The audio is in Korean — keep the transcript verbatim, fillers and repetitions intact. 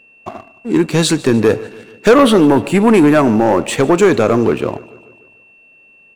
이렇게 했을 텐데 헤롯은 뭐 기분이 그냥 뭐 최고조에 달한 거죠.